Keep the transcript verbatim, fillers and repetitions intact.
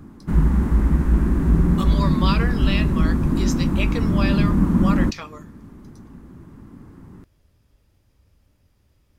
A more modern landmark is the Eckenweiler Water Tower.